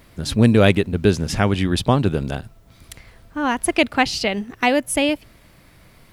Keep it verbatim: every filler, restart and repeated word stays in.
When do I get into business? How would you respond to them that? Oh, that's a good question. I would say if